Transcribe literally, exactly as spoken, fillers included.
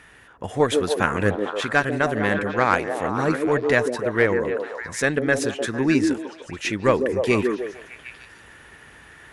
A horse was found, and she got another man to ride for life or death to the railroad and send a message to Louisa, which she wrote and gave him.